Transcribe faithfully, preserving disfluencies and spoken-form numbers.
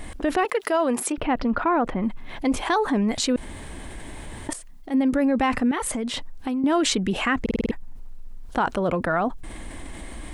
But if I could go and see Captain Carlton and tell him that she was and then bring her back a message, I know she'd be happy, thought the little girl.